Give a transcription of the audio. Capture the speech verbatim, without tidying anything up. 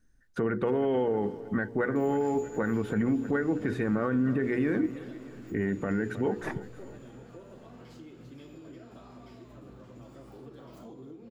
Sobre todo me acuerdo cuando salió un juego que se llamaba Ninja Gaiden eh, para el Xbox.